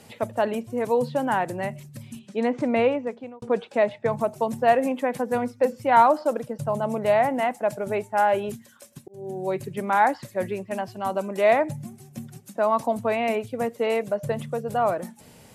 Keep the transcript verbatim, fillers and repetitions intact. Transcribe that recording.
capitalista e revolucionário, né? E nesse mês, aqui no podcast Peão quatro ponto zero, a gente vai fazer um especial sobre a questão da mulher, né? Para aproveitar aí o oito de março, que é o Dia Internacional da Mulher. Então acompanha aí que vai ter bastante coisa da hora.